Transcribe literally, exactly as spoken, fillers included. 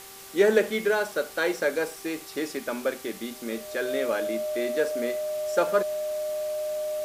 यह lucky draw सत्ताईस अगस्त से छह सितंबर के बीच में चलने वाली तेजस में सफर